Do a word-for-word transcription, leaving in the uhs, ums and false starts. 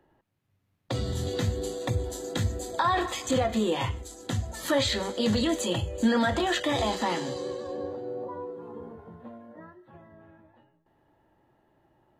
Арт-терапия. Фэшн и бьюти на Матрешка эф эм.